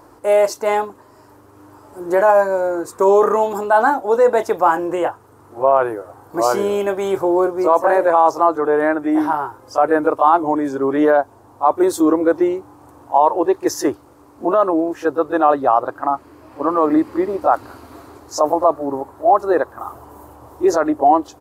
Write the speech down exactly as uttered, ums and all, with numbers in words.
इस टाइम जिहड़ा store room हुंदा ना उहदे विच बंद आ। वाह जी वाह, मशीन भी होर भी अपने इतिहास नाल जुड़े रहण दी साडे अंदर तांघ होनी जरूरी है। अपनी सूरमगति और उहदे किस्से उन्हां नूं शिद्दत दे नाल याद रखना, उन्हां नूं अगली पीढ़ी तक सफलतापूर्वक पहुँचते रखना, ये साडी पहुँच